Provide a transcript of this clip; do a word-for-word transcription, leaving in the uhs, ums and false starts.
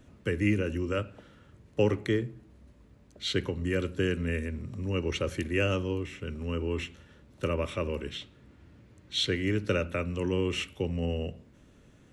pedir ayuda porque se convierten en nuevos afiliados, en nuevos trabajadores. Seguir tratándolos como